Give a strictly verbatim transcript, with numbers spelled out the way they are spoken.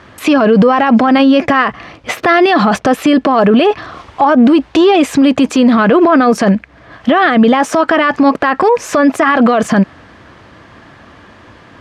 सिंहहरूद्वारा बनाइएका स्थानीय हस्तशिल्पहरूले अद्वितीय स्मृति चिन्हहरू बनाउँछन् र हामीलाई सकारात्मकताको सञ्चार गर्छन्।